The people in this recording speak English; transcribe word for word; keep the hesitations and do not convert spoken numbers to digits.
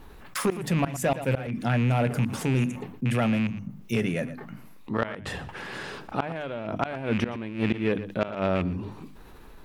prove to myself that I, I'm not a complete drumming idiot. Right. I had a I had a drumming idiot um,